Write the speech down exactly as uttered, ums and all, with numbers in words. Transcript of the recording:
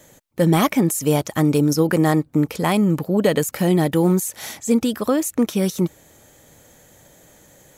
Bemerkenswert an dem sogenannten kleinen Bruder des Kölner Doms sind die größten Kirchen